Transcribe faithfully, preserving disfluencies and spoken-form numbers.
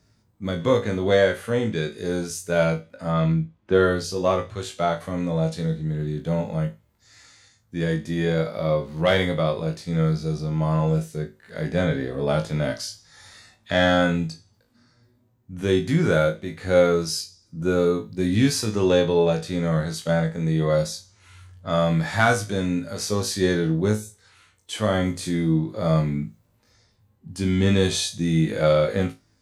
my book and the way I framed it is that um, there's a lot of pushback from the Latino community who don't like the idea of writing about Latinos as a monolithic identity or Latinx. And they do that because the the use of the label Latino or Hispanic in the U S um, has been associated with trying to um, diminish the uh, in,